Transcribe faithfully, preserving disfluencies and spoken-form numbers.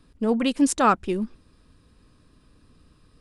Nobody can stop you.